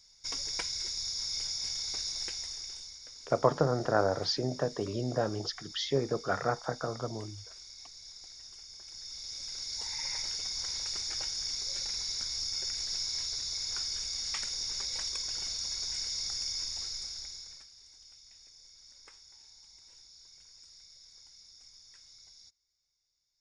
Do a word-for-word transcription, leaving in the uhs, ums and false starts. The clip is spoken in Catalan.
La porta d'entrada al recinte té llinda amb inscripció i doble ràfec al damunt.